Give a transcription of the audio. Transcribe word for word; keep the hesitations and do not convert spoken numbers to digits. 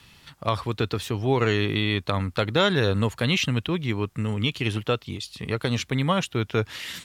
ах, вот это все воры и там так далее, но в конечном итоге вот, ну, некий результат есть. Я, конечно, понимаю, что это